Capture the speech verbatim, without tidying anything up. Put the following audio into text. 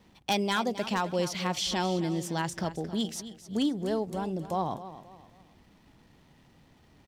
And now that the Cowboys have shown in this last couple weeks, we will run the ball.